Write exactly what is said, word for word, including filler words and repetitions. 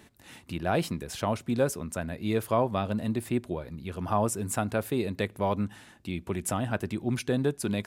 Die Leichen des Schauspielers und seiner Ehefrau waren Ende Februar in ihrem Haus in Santa Fe entdeckt worden. Die Polizei hatte die Umstände zunächst